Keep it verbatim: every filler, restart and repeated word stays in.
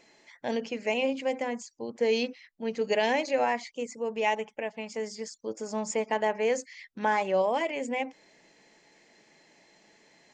Ano que vem a gente vai ter uma disputa aí muito grande. Eu acho que, se bobear daqui para frente, as disputas vão ser cada vez maiores, né?